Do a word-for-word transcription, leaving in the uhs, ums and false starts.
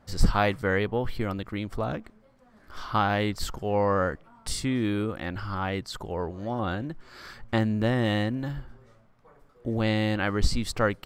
This is hide variable here on the green flag. Hide score two and hide score one. And then when I receive start